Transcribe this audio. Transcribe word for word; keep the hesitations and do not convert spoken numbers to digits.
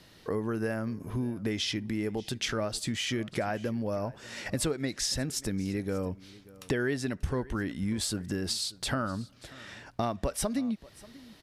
over them, who they should be able to trust, who should guide them well. And so it makes sense to me to go, there is an appropriate use of this term. Uh, but something